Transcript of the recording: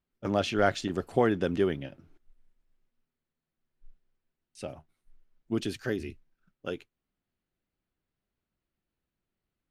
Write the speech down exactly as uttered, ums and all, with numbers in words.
unless you're actually recorded them doing it. So, which is crazy. Like,